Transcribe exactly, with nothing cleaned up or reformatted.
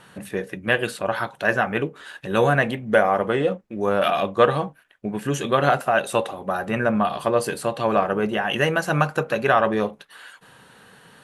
في في دماغي الصراحة كنت عايز أعمله، اللي هو أنا أجيب عربية وأجرها، وبفلوس إيجارها أدفع أقساطها، وبعدين لما أخلص أقساطها والعربية دي ع- زي مثلا مكتب تأجير عربيات،